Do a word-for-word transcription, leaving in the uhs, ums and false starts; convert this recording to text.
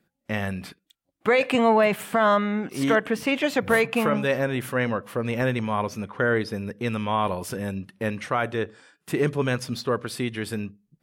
And breaking away from stored procedures or breaking from the entity framework, from the entity models and the queries in the, in the models, and and tried to to implement some stored procedures and